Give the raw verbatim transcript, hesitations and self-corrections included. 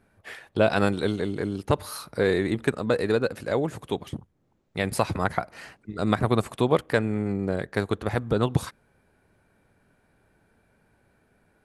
لا انا ال- ال- ال- الطبخ آه، يمكن ب- بدأ في الاول في اكتوبر. يعني صح، معاك حق. اما احنا كنا في اكتوبر كان كان كنت بحب نطبخ